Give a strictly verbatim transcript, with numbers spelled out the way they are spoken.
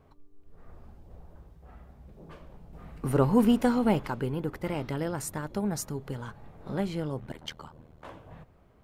V rohu výtahové kabiny, do které Dalila s tátou nastoupila, leželo brčko.